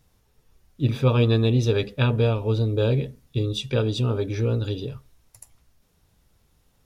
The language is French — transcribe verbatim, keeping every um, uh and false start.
Il fera une analyse avec Herbert Rosenberg et une supervision avec Johan Rivière.